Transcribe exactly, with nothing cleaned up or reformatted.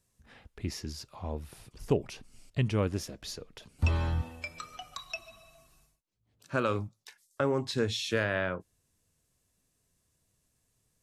pieces of thought. Enjoy this episode. Hello, I want to share